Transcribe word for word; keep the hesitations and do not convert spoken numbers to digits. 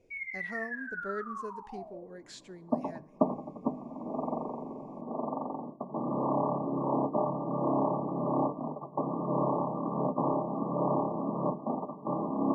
At home, the burdens of the people were extremely heavy.